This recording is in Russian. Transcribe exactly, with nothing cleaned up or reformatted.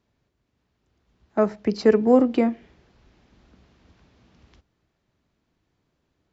а в петербурге